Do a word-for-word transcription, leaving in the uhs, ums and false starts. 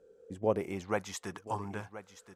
is what it is registered under. Registered